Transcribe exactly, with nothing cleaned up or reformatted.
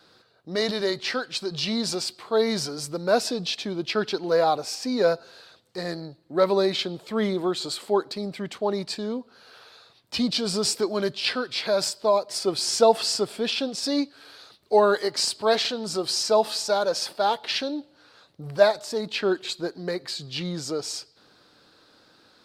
made it a church that Jesus praises. The message to the church at Laodicea in Revelation three, verses fourteen through twenty-two, teaches us that when a church has thoughts of self-sufficiency or expressions of self-satisfaction, that's a church that makes Jesus